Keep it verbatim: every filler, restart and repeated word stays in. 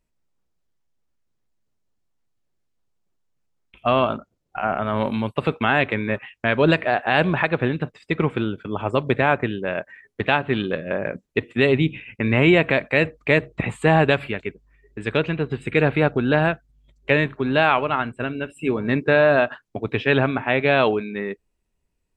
اه انا أنا متفق معاك ان ما بقول لك اهم حاجه في اللي انت بتفتكره في ال- في اللحظات بتاعه ال بتاعه ال- الابتدائي دي، ان هي ك- كانت كانت تحسها دافيه كده. الذكريات اللي انت بتفتكرها فيها كلها كانت كلها عباره عن سلام نفسي، وان انت ما كنتش شايل هم حاجه، وان